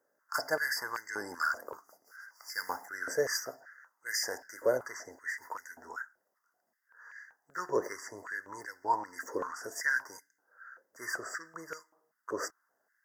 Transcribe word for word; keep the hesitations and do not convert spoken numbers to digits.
Attraverso il Vangelo di Marco. Siamo al capitolo sesto, versetti quarantacinque cinquantadue. Dopo che cinquemila uomini furono saziati, Gesù subito